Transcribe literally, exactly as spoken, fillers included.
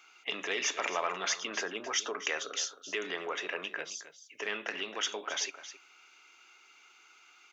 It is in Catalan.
Entre ells parlaven unes quinze llengües turqueses, deu llengües iràniques i trenta llengües caucàsiques.